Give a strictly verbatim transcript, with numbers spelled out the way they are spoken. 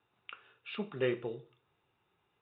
soeplepel